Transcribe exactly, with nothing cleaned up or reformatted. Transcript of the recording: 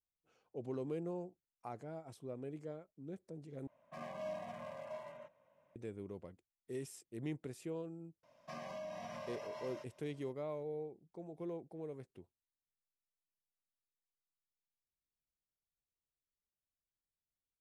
O por lo menos acá a Sudamérica no están llegando desde Europa. Es, es mi impresión, eh, o- o estoy equivocado. ¿Cómo, cómo lo, cómo lo ves tú?